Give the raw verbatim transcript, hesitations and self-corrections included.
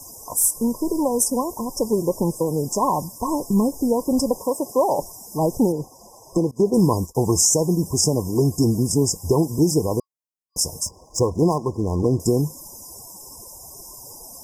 including those who aren't actively looking for a new job, but might be open to the perfect role, like me. In a given month, over seventy percent of LinkedIn users don't visit other sites. So if you're not looking on LinkedIn,